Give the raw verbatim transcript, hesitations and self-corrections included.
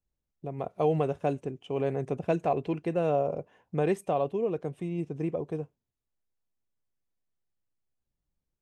لما اول ما دخلت الشغلانه انت دخلت على طول كده، مارست على طول ولا كان في تدريب او كده؟